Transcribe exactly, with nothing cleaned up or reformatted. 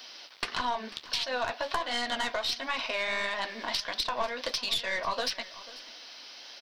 Um, so I put that in, and I brushed through my hair, and I scrunched out water with a t-shirt, all those things.